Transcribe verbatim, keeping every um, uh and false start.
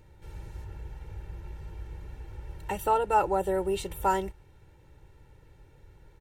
I thought about whether we should find